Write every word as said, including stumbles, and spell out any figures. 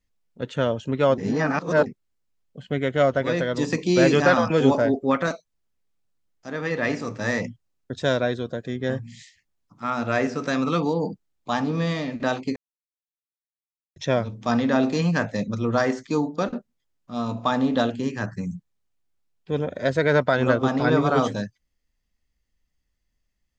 अच्छा, उसमें क्या होता नहीं है ना वो है? तो। उसमें क्या क्या होता है, वही कैसा क्या? जैसे कि वेज होता है, हाँ नॉन वेज होता है? वाटर, अरे भाई राइस होता है। अच्छा, राइस होता है, ठीक है। हाँ राइस होता है, मतलब वो पानी में डाल के, अच्छा। मतलब पानी डाल के ही खाते हैं, मतलब राइस के ऊपर अ, पानी डाल के ही खाते हैं। तो मतलब ऐसा कैसा पानी पूरा डाल, कुछ पानी पानी में में भरा कुछ? होता है।